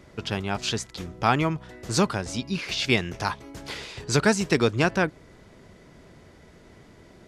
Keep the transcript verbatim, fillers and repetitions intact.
Życzenia wszystkim paniom z okazji ich święta. Z okazji tego dnia tak